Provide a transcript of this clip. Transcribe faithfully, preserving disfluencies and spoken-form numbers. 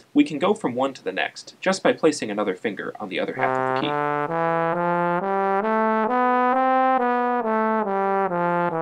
We can go from one to the next just by placing another finger on the other half of the key.